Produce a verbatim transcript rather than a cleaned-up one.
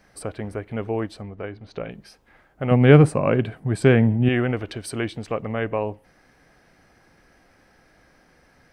settings, they can avoid some of those mistakes. And on the other side, we're seeing new innovative solutions like the mobile